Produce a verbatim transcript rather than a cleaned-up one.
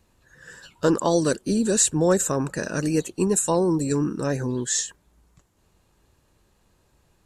In alderivichst moai famke ried yn 'e fallende jûn nei hûs.